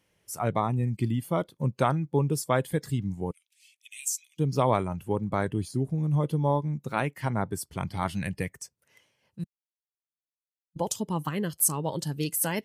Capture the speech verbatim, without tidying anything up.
aus Albanien geliefert und dann bundesweit vertrieben wurde. In Hessen und im Sauerland wurden bei Durchsuchungen heute Morgen drei Cannabisplantagen entdeckt. Bottroper Weihnachtszauber unterwegs seid,